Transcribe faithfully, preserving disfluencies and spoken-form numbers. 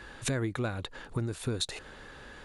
very glad when the first